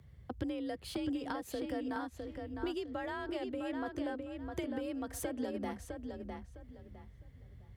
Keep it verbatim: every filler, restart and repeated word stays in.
अपने लक्ष्यें गी हासल करना मिगी बड़ा गै बेमतलब ते बेमकसद लगदा ऐ।